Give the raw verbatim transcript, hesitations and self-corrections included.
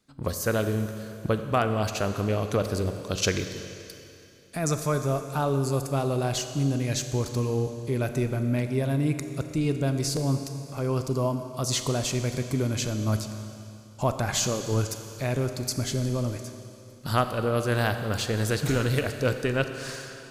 vagy szerelünk, vagy bármi más csinálunk, ami a következő napokat segíti. Ez a fajta áldozatvállalás minden ilyen sportoló életében megjelenik, a tiédben viszont, ha jól tudom, az iskolás évekre különösen nagy hatással volt. Erről tudsz mesélni valamit? Hát erről azért lehetne mesélni, ez egy külön élettörténet.